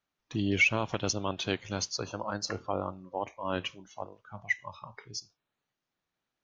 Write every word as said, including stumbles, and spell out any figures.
Die Schärfe der Semantik lässt sich im Einzelfall an Wortwahl, Tonfall und Körpersprache ablesen.